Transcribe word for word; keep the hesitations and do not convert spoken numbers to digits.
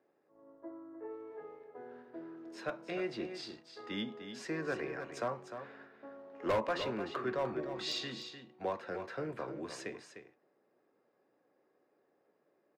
出埃及记第三十两章，老百姓看到摩西，毛腾腾勿下山。